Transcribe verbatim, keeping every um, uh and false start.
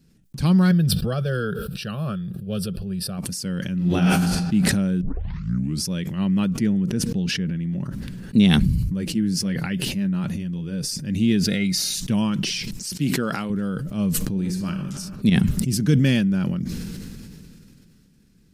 Tom Ryman's brother, John, was a police officer and left because he was like, well, I'm not dealing with this bullshit anymore. Yeah. Like, he was like, I cannot handle this. And he is a staunch speaker-outer of police violence. Yeah. He's a good man, that one.